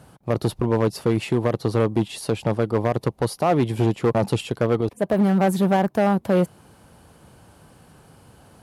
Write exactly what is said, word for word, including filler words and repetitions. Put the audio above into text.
Warto spróbować swoich sił, warto zrobić coś nowego, warto postawić w życiu na coś ciekawego. Zapewniam Was, że warto, to jest